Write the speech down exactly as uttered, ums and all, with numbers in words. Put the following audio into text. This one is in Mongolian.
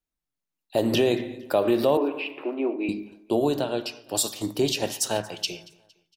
Андрей Гаврилович түүний үгийг дуугүй дагаж бусад хэнтэй ч харилцаагаа байжээ.